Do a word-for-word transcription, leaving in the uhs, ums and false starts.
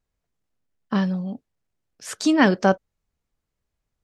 あの、好きな歌